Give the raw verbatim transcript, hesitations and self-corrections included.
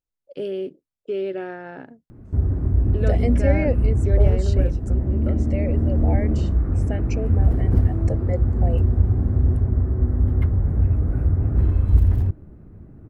eh, que era The interior is bowl-shaped, and there is a large central mountain at the midpoint.